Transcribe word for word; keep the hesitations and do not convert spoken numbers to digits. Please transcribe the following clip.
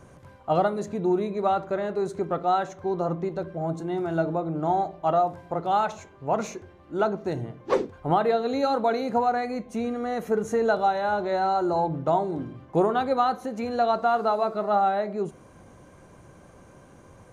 अगर हम इसकी दूरी की बात करें तो इसके प्रकाश को धरती तक पहुंचने में लगभग नौ अरब प्रकाश वर्ष लगते हैं। हमारी अगली और बड़ी खबर है कि चीन में फिर से लगाया गया लॉकडाउन। कोरोना के बाद से चीन लगातार दावा कर रहा है कि उस